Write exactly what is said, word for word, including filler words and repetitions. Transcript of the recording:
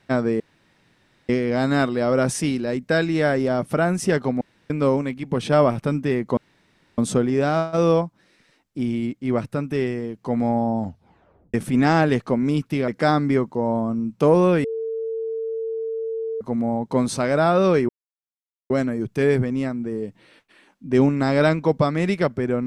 de, de ganarle a Brasil, a Italia y a Francia como siendo un equipo ya bastante consolidado y, y bastante como de finales, con mística, de cambio, con todo y como consagrado. Y bueno, y ustedes venían de, de una gran Copa América, pero